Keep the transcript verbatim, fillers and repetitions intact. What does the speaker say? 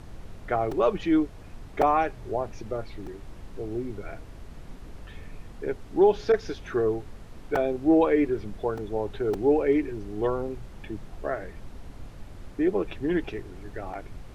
God loves you. God wants the best for you. Believe that. If rule six is true, then rule eight is important as well too. Rule eight is learn to pray. Be able to communicate with your God.